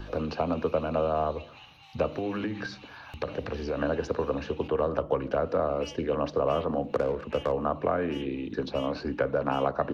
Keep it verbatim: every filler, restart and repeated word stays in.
pensant en tota mena de, de públics, perquè precisament aquesta programació cultural de qualitat estigui al nostre abast amb un preu superraonable i sense necessitat d'anar a la capital